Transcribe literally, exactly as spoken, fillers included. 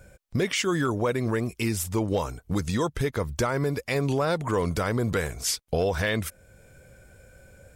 Make sure your wedding ring is the one with your pick of diamond and lab-grown diamond bands, all hand